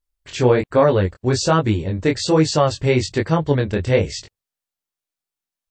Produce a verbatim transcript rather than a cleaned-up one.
bok choy, garlic, wasabi and thick soy sauce paste to complement the taste.